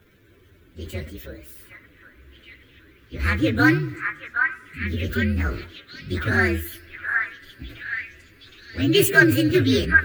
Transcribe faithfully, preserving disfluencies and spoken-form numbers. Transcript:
Be jerky first. You have your bun? Give it in now. Because when this comes into being,